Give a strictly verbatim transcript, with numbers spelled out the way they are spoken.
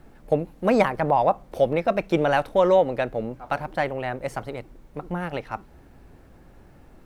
ผมไม่อยากจะบอกว่าผมนี่ก็ไปกินมาแล้วทั่วโลกเหมือนกันผมประทับใจโรงแรม เอส สามสิบเอ็ด มากๆเลยครับ